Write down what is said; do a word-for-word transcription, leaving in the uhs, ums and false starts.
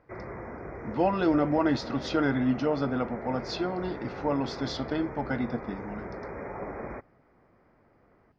Volle una buona istruzione religiosa della popolazione e fu allo stesso tempo caritatevole.